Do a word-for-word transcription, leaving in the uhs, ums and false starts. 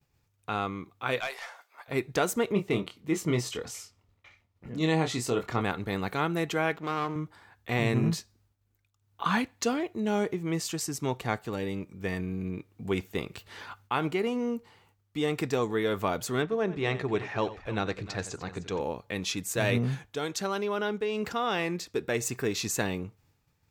um, I, I it does make me think, this mistress, yeah. you know how she's sort of come out and been like, I'm their drag mum, and mm-hmm. I don't know if Mistress is more calculating than we think. I'm getting Bianca Del Rio vibes. Remember when Bianca would help another contestant like a door, and she'd say, mm-hmm. don't tell anyone I'm being kind, but basically she's saying,